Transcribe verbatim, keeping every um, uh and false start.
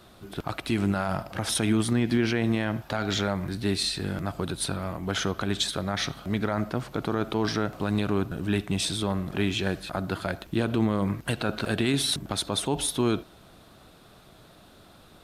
Активно профсоюзные движения. Также здесь находится большое количество наших мигрантов, которые тоже планируют в летний сезон приезжать, отдыхать. Я думаю, этот рейс поспособствует